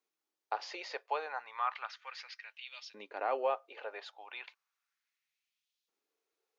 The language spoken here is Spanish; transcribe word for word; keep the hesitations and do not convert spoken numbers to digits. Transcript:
Así se pueden animar las fuerzas creativas en Nicaragua y redescubrir